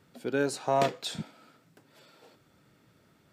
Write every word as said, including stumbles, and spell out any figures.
If it is hot,